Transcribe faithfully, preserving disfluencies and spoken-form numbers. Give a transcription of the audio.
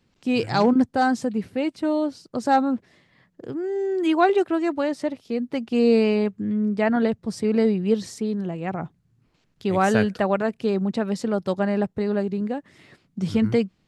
que Ujú. aún no estaban satisfechos. O sea, mm, igual yo creo que puede ser gente que mm, ya no le es posible vivir sin la guerra. Que igual, ¿te Exacto. acuerdas que muchas veces lo tocan en las películas gringas? De Ujú. gente